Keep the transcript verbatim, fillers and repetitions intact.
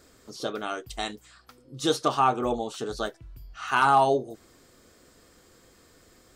a seven out of ten. Just the Hagoromo shit is like, how